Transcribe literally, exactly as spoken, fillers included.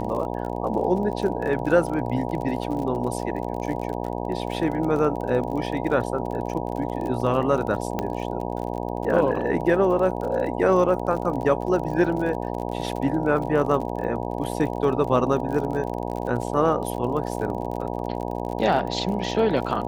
da var. Ama onun için e, biraz böyle bilgi birikiminin olması gerekiyor. Çünkü hiçbir şey bilmeden e, bu işe girersen e, çok büyük e, zararlar edersin diye düşünüyorum. Yani Doğru. e, genel olarak e, genel olarak kankam yapılabilir mi? Hiç bilmeyen bir adam e, bu sektörde barınabilir mi? Yani sana sormak isterim bunu kankam. Ya şimdi şöyle kanka.